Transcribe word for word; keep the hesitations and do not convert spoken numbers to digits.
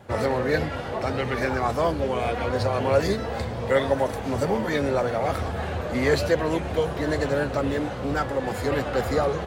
Lo hacemos bien, tanto el presidente Mazón como la alcaldesa de Moradí, pero que como nos hacemos bien en la Vega Baja. Y este producto tiene que tener también una promoción especial.